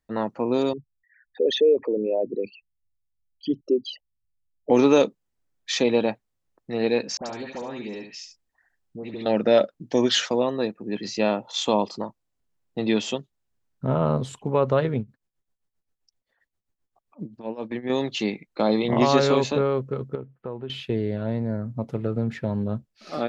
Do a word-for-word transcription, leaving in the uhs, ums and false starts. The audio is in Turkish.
Ne yapalım? Şöyle şey yapalım ya direkt. Gittik. Orada da şeylere, nelere, sahile falan gideriz. Ne bileyim orada dalış falan da yapabiliriz ya su altına. Ne diyorsun? Ha, scuba diving. Vallahi bilmiyorum ki. Galiba İngilizce Aa, yok soysa yok yok yok, dalış şeyi aynen hatırladım şu anda.